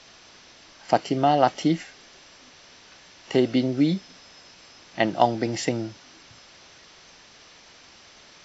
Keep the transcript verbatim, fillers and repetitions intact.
Fatimah Lateef, Tay Bin Wee, and Ong Beng Seng.